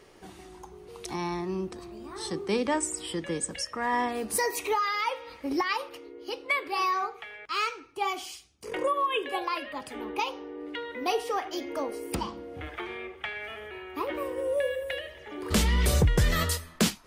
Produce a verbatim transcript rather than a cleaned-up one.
And should they does? Should they subscribe? Subscribe, like, hit the bell, and destroy the like button, okay? Make sure it goes flat. Bye bye.